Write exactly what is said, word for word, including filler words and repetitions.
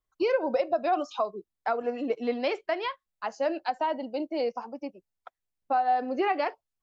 كتير، وبقيت ببيعه لاصحابي او لل- للناس تانية عشان اساعد البنت صاحبتي دي. فالمديره جت